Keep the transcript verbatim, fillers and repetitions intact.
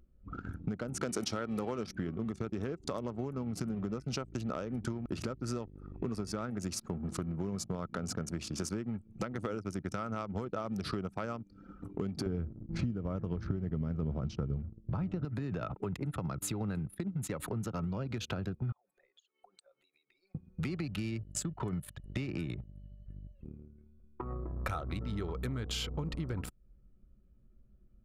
eine ganz, ganz entscheidende Rolle spielen. Ungefähr die Hälfte aller Wohnungen sind im genossenschaftlichen Eigentum. Ich glaube, das ist auch unter sozialen Gesichtspunkten für den Wohnungsmarkt ganz, ganz wichtig. Deswegen danke für alles, was Sie getan haben. Heute Abend eine schöne Feier und äh, viele weitere schöne gemeinsame Veranstaltungen. Weitere Bilder und Informationen finden Sie auf unserer neu gestalteten Homepage unter w w w punkt w b g zukunft punkt de. Caridio Image und Event